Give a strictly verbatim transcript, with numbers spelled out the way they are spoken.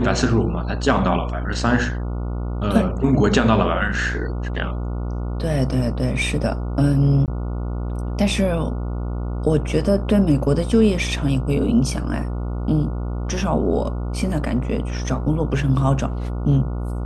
一百四十五嘛，它降到了百分之三十，呃，中国降到了百分之十，是这样。对对对，是的，嗯，但是我觉得对美国的就业市场也会有影响，哎，嗯，至少我现在感觉就是找工作不是很好找，嗯。